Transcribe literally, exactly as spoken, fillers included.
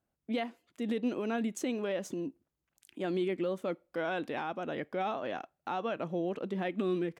ja, det er lidt en underlig ting, hvor jeg, sådan, jeg er mega glad for at gøre alt det arbejde, jeg gør, og jeg arbejder hårdt, og det har ikke noget med